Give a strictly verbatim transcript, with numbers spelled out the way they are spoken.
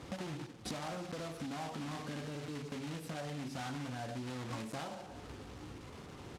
चारों तरफ knock knock कर करके इतने सारे निशान बना दिए हो भाई साहब।